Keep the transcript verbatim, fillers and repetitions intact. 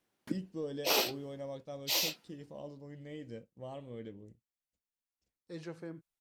İlk böyle oyun oynamaktan böyle çok keyif aldığın oyun neydi? Var mı öyle bir oyun? Age of Empires.